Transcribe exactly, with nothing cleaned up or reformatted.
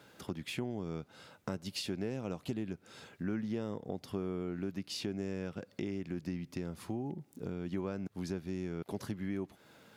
Introduction, euh, un dictionnaire. Alors quel est le, le lien entre le dictionnaire et le D U T Info? euh, Johan, vous avez euh, contribué au